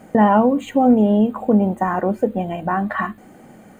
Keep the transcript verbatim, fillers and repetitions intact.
แล้วช่วงนี้คุณนินจารู้สึกยังไงบ้างคะ